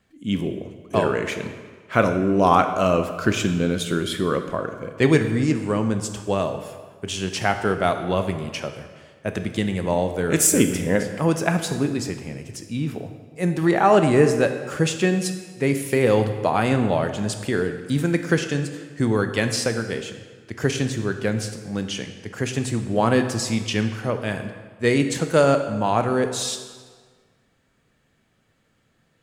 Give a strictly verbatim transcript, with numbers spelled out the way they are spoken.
evil iteration. Oh. Had a lot of Christian ministers who were a part of it. They would read Romans twelve, which is a chapter about loving each other at the beginning of all of their... It's satanic. Oh, it's absolutely satanic. It's evil. And the reality is that Christians, they failed by and large in this period. Even the Christians who were against segregation, the Christians who were against lynching, the Christians who wanted to see Jim Crow end, they took a moderate